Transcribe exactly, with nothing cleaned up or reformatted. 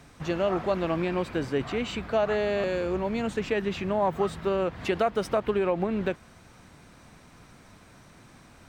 Generalul Coandă în o mie nouă sute zece și care în o mie nouă sute șaizeci și nouă a fost cedată statului român de